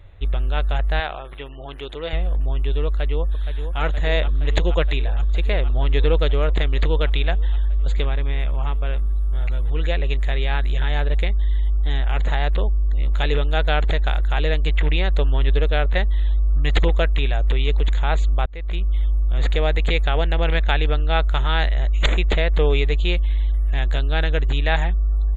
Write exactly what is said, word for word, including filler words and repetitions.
बंगा कहता है। और जो मोहनजोदड़ो है, मोहनजोदड़ो का जो अर्थ है मृतकों का टीला, ठीक है, मोहनजोदड़ो का जो अर्थ है मृतकों का टीला, उसके बारे में वहाँ पर मैं भूल गया, लेकिन खैर याद यहाँ याद रखें अर्थ आया तो। कालीबंगा का अर्थ है का, काले रंग की चूड़ियाँ, तो मोहनजोदड़ो का अर्थ है मृतकों का टीला। तो ये कुछ खास बातें थी। इसके बाद देखिए इक्यावन नंबर में कालीबंगा कहाँ स्थित है, तो ये देखिए गंगानगर जिला है।